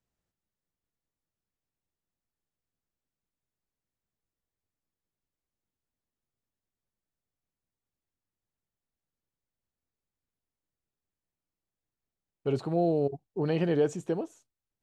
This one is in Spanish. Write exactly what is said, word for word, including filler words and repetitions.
Pero es como una ingeniería de sistemas.